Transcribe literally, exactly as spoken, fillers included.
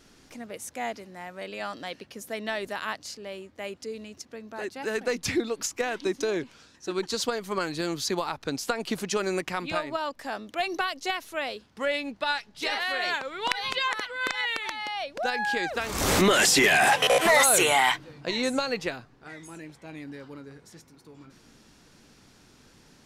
A bit scared in there, really, aren't they? Because they know that actually they do need to bring back they, Jeffrey. They, they do look scared, they do. So we're just waiting for a manager and we'll see what happens. Thank you for joining the campaign. You're welcome. Bring back Jeffrey. Bring back Jeffrey. Yeah, we want bring Jeffrey. Thank you, thank you. Mercia. Mercia. Are you the manager? Uh, my name's Danny and they're one of the assistant store managers.